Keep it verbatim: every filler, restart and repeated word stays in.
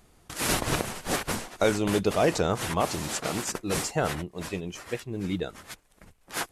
Also mit Reiter, Martinskranz, Laternen und den entsprechenden Liedern.